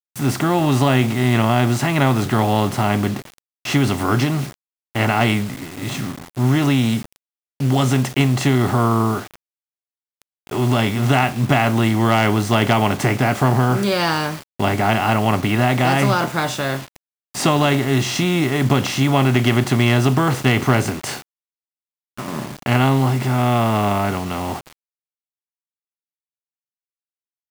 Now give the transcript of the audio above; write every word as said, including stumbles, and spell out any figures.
this girl was like, you know, I was hanging out with this girl all the time, but she was a virgin, and I really wasn't into her like that badly where I was like, I want to take that from her. Yeah. Like, I, I don't want to be that guy. That's a lot of pressure. So, like, she, but she wanted to give it to me as a birthday present. And I'm like, uh, I don't know.